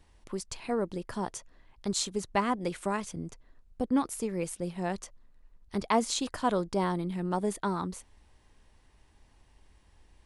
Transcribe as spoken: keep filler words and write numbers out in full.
was terribly cut, and she was badly frightened, but not seriously hurt, and as she cuddled down in her mother's arms,